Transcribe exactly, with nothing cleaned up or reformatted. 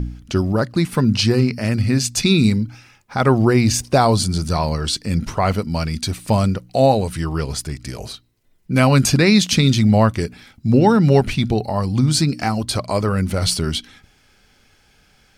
directly from Jay and his team how to raise thousands of dollars in private money to fund all of your real estate deals. Now, in today's changing market, more and more people are losing out to other investors